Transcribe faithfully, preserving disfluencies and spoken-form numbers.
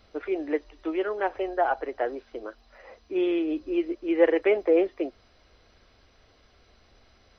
En fin, le tuvieron una agenda apretadísima. Y, y, y de repente Einstein